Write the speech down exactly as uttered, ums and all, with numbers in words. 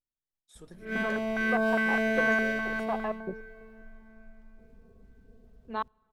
صوتك نعم.